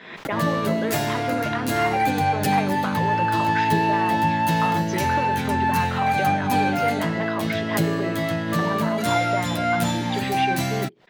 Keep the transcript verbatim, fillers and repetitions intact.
然后有的人他就会安排部分他有把握的考试在呃结课的时候就把它考掉，然后有一些难的考试他就会把它们安排在嗯就是学期